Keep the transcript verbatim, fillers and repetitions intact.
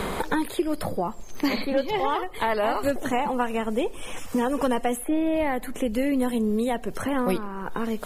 un virgule trois kilos. un virgule trois kilos, alors à peu près, on va regarder. Donc on a passé toutes les deux une heure et demie à peu près hein, oui. à, à récolter.